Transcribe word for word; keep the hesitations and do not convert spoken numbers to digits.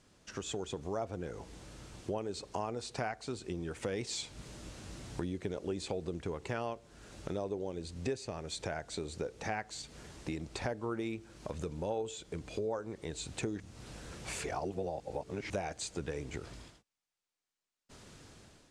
extra source of revenue. One is honest taxes in your face, where you can at least hold them to account. Another one is dishonest taxes that tax the integrity of the most important institution. That's the danger.